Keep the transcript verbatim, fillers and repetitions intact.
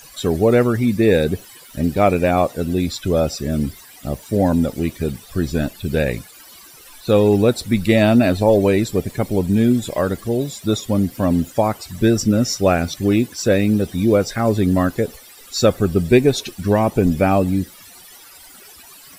or whatever he did and got it out at least to us in a form that we could present today. So let's begin, as always, with a couple of news articles. This one from Fox Business last week, saying that the U S housing market suffered the biggest drop in value